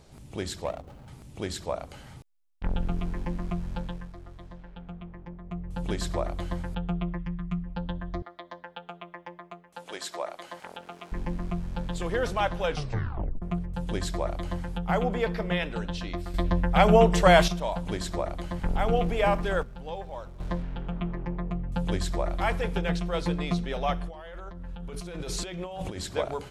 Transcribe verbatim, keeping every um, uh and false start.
Please clap. Please clap. Please clap. Please clap. So here's my pledge to you. Please clap. I will be a commander-in-chief. I won't trash talk. Please clap. I won't be out there blowhard. Please clap. I think the next president needs to be a lot quieter, but send a signal Please that clap. we're